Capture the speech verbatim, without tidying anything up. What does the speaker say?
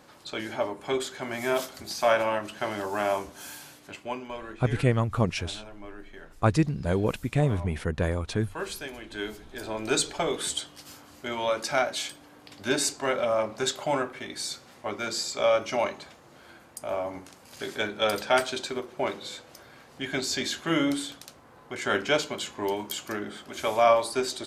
So you have a post coming up and side arms coming around. There's one motor here. I became unconscious. Another motor here. I didn't know what became of me for a day or two. First thing we do is on this post, we will attach this uh, this corner piece or this uh, joint. Um, it, it attaches to the points. You can see screws, which are adjustment screw, screws, which allows this to